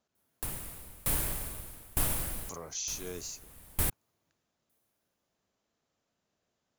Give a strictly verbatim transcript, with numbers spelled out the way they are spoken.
прощайся